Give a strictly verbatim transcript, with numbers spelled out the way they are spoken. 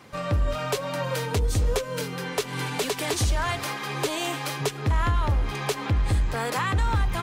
You can shut me out, but I know I